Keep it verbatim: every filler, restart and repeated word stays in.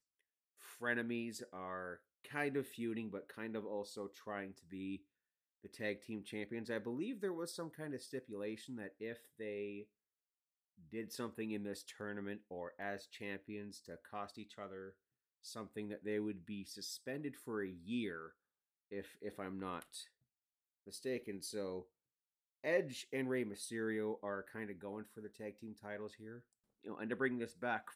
frenemies are kind of feuding, but kind of also trying to be the tag team champions. I believe there was some kind of stipulation that if they did something in this tournament or as champions to cost each other something, that they would be suspended for a year, if if I'm not mistaken. So Edge and Rey Mysterio are kind of going for the tag team titles here. You know, and to bring this back